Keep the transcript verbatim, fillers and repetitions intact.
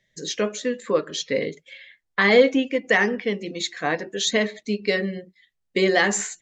das Stoppschild vorgestellt. All die Gedanken, die mich gerade beschäftigen, belasten,